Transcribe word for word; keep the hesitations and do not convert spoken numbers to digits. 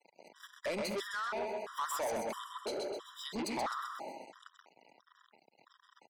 entweder Wasser und Guthaben